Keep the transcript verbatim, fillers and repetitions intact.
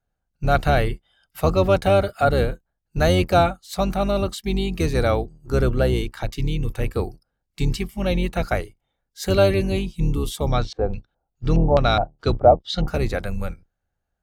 नाथाय भगवथर आरो नायिका संतानलक्ष्मीनि गेजेराव गोरोबलायै खाथिनि नुथायखौ दिन्थिफुंनायनि थाखाय सोलायरोङै हिन्दू समाजजों डुंगनआ गोब्राब सोंखारिजादोंमोन।